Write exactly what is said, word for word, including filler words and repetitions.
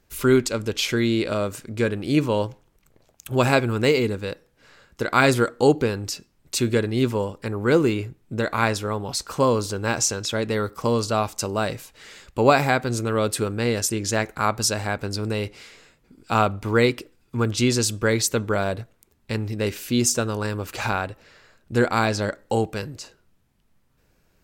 fruit of the tree of good and evil, what happened when they ate of it? Their eyes were opened to good and evil, and really their eyes were almost closed in that sense, right? They were closed off to life. But what happens in the road to Emmaus? The exact opposite happens when they uh, break, when Jesus breaks the bread and they feast on the Lamb of God. Their eyes are opened.